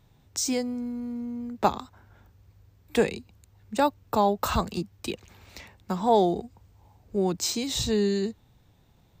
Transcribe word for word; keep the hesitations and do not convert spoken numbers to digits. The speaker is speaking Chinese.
间吧，对，比较高亢一点。然后我其实